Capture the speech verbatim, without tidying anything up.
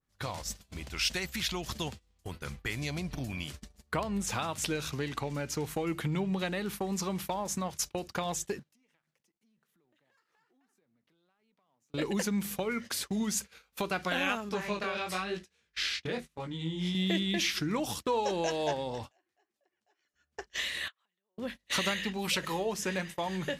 Cast mit der Steffi Schluchter und dem Benjamin Bruni. Ganz herzlich willkommen zur Folge Nummer elf von unserem Fasnachts-Podcast. Direkt eingeflogen aus dem Volkshaus von der Bretter oh von dieser Welt, Stefanie Schluchter. Ich denke, du brauchst einen grossen Empfang